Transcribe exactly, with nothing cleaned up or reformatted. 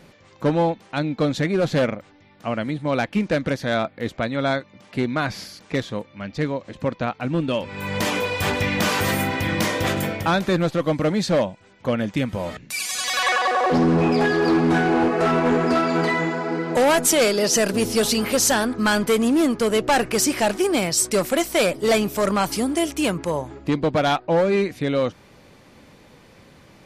cómo han conseguido ser ahora mismo la quinta empresa española que más queso manchego exporta al mundo. Antes, nuestro compromiso con el tiempo. O H L Servicios Ingesan, mantenimiento de parques y jardines, te ofrece la información del tiempo. Tiempo para hoy, cielos